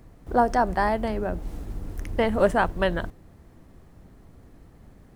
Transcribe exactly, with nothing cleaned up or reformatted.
เราจับได้ในแบบในโทรศัพท์มันอะ